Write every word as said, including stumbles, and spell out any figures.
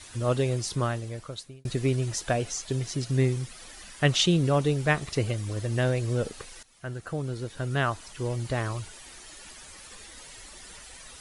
nodding and smiling across the intervening space to Missus Moon, and she nodding back to him with a knowing look, and the corners of her mouth drawn down.